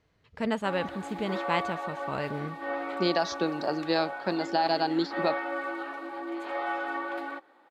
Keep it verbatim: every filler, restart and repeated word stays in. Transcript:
Können das aber im Prinzip ja nicht weiterverfolgen. Nee, das stimmt. Also wir können das leider dann nicht über